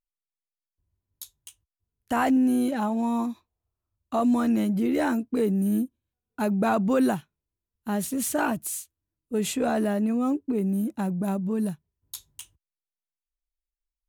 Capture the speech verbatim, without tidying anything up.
Ta ni àwọn ọmọ Nàìjíríà ń pè ní Agbábọ́ọ̀lù? Asisat Oshoala ni wọ́n ń pè ní Agbábọ́ọ̀lù.